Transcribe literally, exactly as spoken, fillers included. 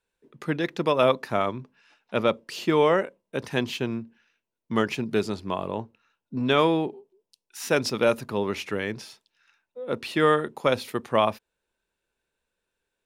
predictable outcome of a pure attention merchant business model, no sense of ethical restraints, a pure quest for profit.